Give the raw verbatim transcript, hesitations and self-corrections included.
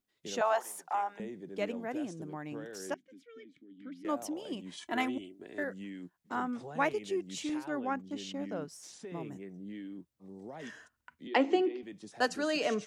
show us um, getting ready in the morning, stuff that's really personal to me. And I wonder, um, why did you choose or want to share those moments? I think that's really important.